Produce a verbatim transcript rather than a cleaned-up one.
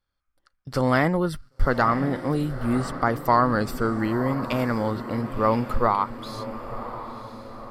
The land was predominantly used by farmers for rearing animals and growing crops.